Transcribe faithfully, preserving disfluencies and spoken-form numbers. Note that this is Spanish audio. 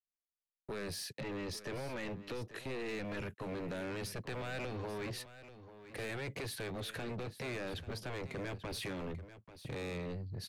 Pues en este momento que me recomendaron este tema de los hobbies, créeme que estoy buscando actividades pues también que me apasionen. Eh,